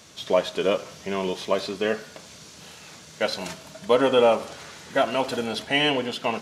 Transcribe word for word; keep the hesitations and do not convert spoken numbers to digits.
sliced it up, you know, little slices there. Got some butter that I've got melted in this pan. We're just going to